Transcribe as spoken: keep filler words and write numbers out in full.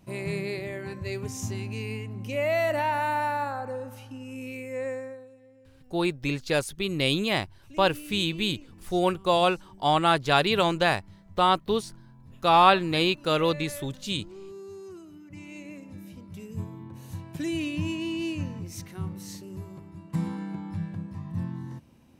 hair, and they were singing, "Get out of here." कोई दिलचस्पी नेईं ऐ, पर फ्ही बी फोन कॉल औना जारी रौंह्दा ऐ, तां तुस काल नेईं करो दी सूची